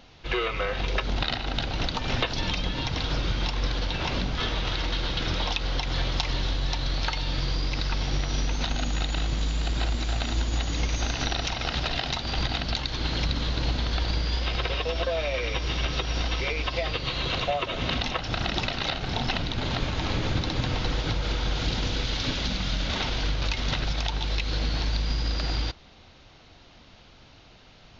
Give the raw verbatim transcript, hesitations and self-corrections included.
Doing there. Away. J ten corner.